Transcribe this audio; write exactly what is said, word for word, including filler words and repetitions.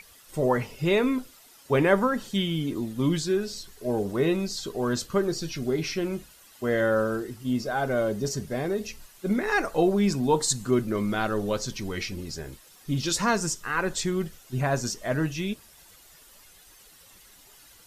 for him, whenever he loses or wins or is put in a situation where he's at a disadvantage, the man always looks good no matter what situation he's in. He just has this attitude, he has this energy.